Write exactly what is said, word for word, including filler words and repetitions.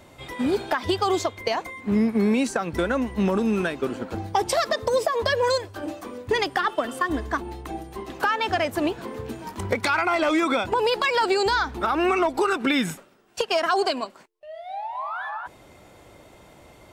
मी काही करू शकते? मी सांगतोय ना म्हणून नाही करू शकत. अच्छा आता तू सांगतोय म्हणून? नाही नाही का पण सांग ना, का का नाही करायचं मी? कारण आय लव्ह यू ग. मग मी पण लव्ह यू ना. नको ना प्लीज. ठीक आहे राहू दे मग.